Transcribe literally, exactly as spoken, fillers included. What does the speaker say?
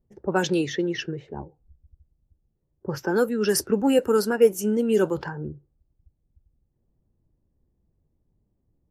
poważniejszy niż myślał. Postanowił, że spróbuje porozmawiać z innymi robotami.